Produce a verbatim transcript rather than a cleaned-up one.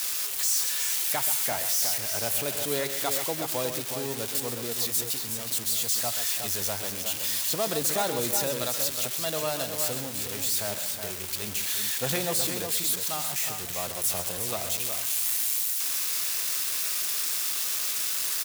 Kafkaes reflektuje Kafkovu poetiku ve tvorbě třiceti umělců z Česka i ze zahraničí. Třeba britská dvojice bratři Chapmanové nebo filmový režisér David Lynch. Veřejnosti bude přístupná až do dvacátého druhého září.